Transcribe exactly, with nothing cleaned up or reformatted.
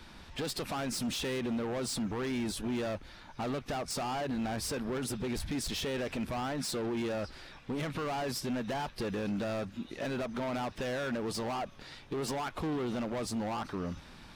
just to find some shade, and there was some breeze. We uh, I looked outside and I said, where's the biggest piece of shade I can find? So we uh, we improvised and adapted, and uh, ended up going out there, and it was a lot it was a lot cooler than it was in the locker room.